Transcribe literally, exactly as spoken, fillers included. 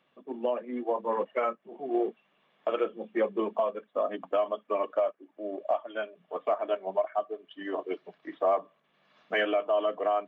warahmatullahi wabarakatuh. Hadrat Mufti Abdul Qadir Sahib Damat Barakatuhu. Ahlan wa sahlan wa marhaban to you, Hadrat Mufti Sahib. May Allah Ta'ala grant